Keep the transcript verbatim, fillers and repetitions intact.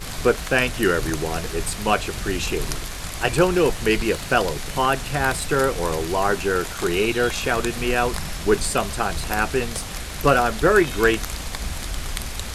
But thank you, everyone. It's much appreciated. I don't know if maybe a fellow podcaster or a larger creator shouted me out, which sometimes happens, but I'm very grateful.